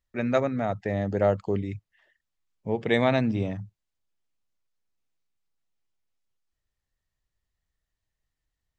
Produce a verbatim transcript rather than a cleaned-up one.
वृंदावन में आते हैं विराट कोहली। वो प्रेमानंद जी हैं।